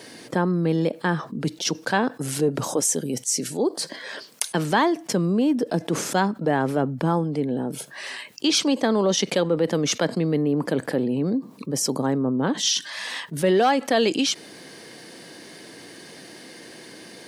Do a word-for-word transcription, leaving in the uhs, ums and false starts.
הייתה מלאה בתשוקה ובחוסר יציבות, אבל תמיד עטופה באהבה, bound in love. איש מאיתנו לא שיקר בבית המשפט ממניעים כלכליים, בסוגריים ממש, ולא הייתה לאיש